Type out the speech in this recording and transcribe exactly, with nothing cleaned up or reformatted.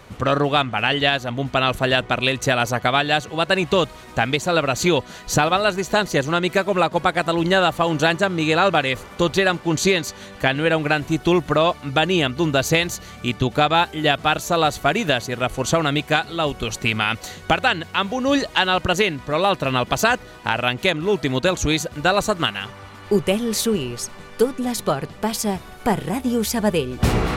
Pròrroga amb baralles, amb un penal fallat per l'Elche a les acaballes, ho va tenir tot, també celebració. Salvant les distàncies, una mica com la Copa Catalunya de fa uns anys amb Miguel Álvarez. Tots érem conscients que no era un gran títol, però veníem d'un descens i tocava llapar-se les ferides i reforçar una mica l'autoestima. Per tant, amb un ull en el present, però l'altre en el passat, arrenquem l'últim hotel suís de la setmana. Hotel Suís. Tot l'esport passa per Ràdio Sabadell.